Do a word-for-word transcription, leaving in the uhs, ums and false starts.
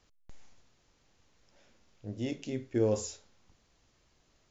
дикий пес